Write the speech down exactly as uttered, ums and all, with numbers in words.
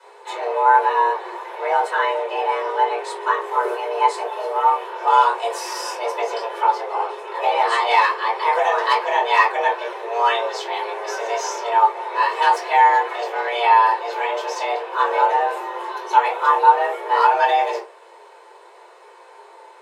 to more of a real-time data analytics platform in the S A P world? Well, it's it's basically across the board. I mean, yeah, I, yeah, I, I couldn't, I couldn't, yeah, I could not pick one industry. I mean, this is, this, you know, uh, healthcare is very, uh, is very interested. Automotive. Sorry. Automotive. Uh, automotive is.